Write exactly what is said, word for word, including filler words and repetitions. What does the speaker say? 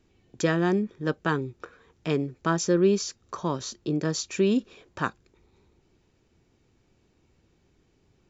Jalan Lapang and Pasir Ris Coast Industry Park.